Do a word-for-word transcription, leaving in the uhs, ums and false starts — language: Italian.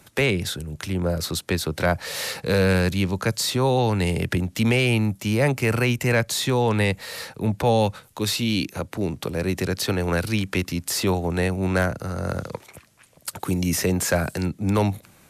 sospeso, in un clima sospeso tra eh, rievocazione, pentimenti e anche reiterazione, un po' così, appunto, la reiterazione è una ripetizione, una uh, quindi senza non